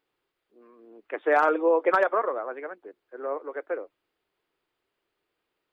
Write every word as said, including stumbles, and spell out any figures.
que sea algo que no haya prórroga, básicamente, es lo, lo que espero.